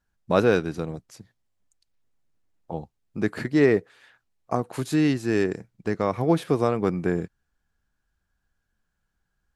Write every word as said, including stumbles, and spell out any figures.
맞아야 되잖아, 맞지? 어. 근데 그게 아 굳이 이제 내가 하고 싶어서 하는 건데